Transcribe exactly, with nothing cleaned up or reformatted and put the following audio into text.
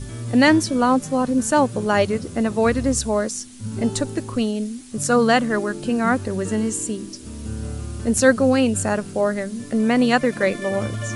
And then Sir Launcelot himself alighted and avoided his horse, and took the queen, and so led her where King Arthur was in his seat. And Sir Gawain sat afore him, and many other great lords.